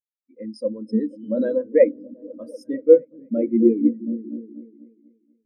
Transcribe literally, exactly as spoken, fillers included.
And someone says, banana bread, a sniffer, my delirium.